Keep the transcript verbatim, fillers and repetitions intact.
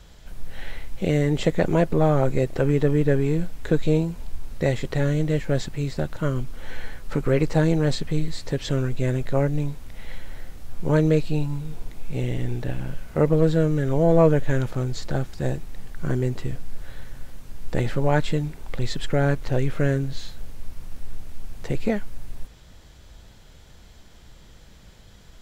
And check out my blog at w w w dot cooking dash italian dash recipes dot com for great Italian recipes, tips on organic gardening, winemaking, and uh, herbalism, and all other kind of fun stuff that I'm into. Thanks for watching. Please subscribe, tell your friends. Take care.